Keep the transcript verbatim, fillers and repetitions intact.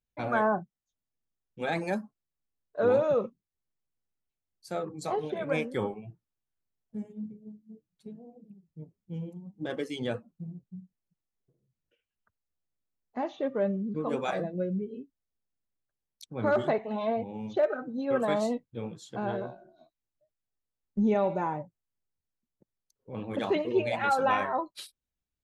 Anh À, mà. người Anh á? Ủa, Ừ. sao Ed giọng lại nghe Sheeran. kiểu bài bài gì nhỉ? Ed Sheeran Luôn không nhiều phải bài, là người Mỹ. không phải người Mỹ. Perfect Ồ, này, Shape of You Perfect, này. đúng, Shape of You. Ờ, nhiều bài. Còn hồi nhỏ tôi có nghe Thinking một Out số bài. Loud.